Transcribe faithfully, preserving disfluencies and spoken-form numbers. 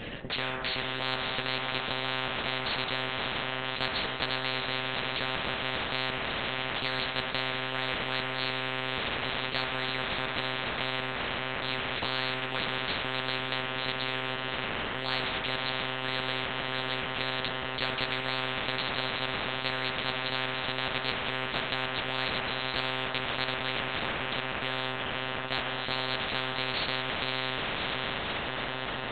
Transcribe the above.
Jokes she loves to make people laugh, and she does such an amazing job with it. And here's the thing, right when you discover your purpose and you find what you're truly meant to do, life gets really, really good. Don't get me wrong, there's still some very tough times to navigate through, but that's why it's so incredibly important to build that solid foundation